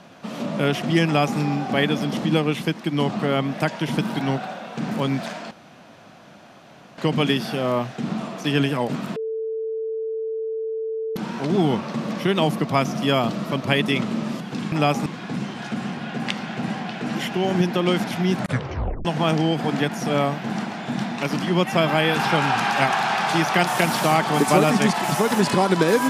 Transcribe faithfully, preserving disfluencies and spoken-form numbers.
äh, spielen lassen. Beide sind spielerisch fit genug, ähm, taktisch fit genug und körperlich äh, sicherlich auch. Oh, schön aufgepasst hier von Peiting. Lassen. Sturm, hinterläuft Schmid nochmal hoch und jetzt, äh, also die Überzahlreihe ist schon, ja, die ist ganz, ganz stark und Balasek. Ich, ich wollte mich gerade melden.